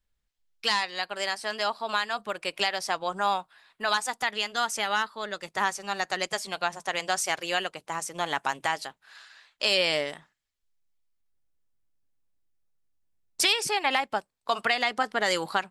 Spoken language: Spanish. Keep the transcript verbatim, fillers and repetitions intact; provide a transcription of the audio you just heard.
Claro, la coordinación de ojo-mano, porque claro, o sea, vos no, no vas a estar viendo hacia abajo lo que estás haciendo en la tableta, sino que vas a estar viendo hacia arriba lo que estás haciendo en la pantalla. Eh, sí, sí, en el iPad. Compré el iPad para dibujar.